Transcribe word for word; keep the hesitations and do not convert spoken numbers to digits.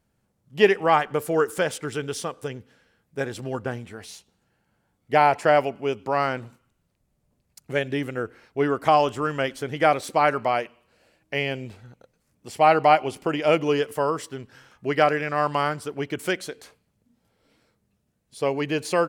Get it right before it festers into something that is more dangerous. Guy I traveled with, Brian Van Deventer, we were college roommates, and he got a spider bite. And the spider bite was pretty ugly at first, and we got it in our minds that we could fix it. So we did surgery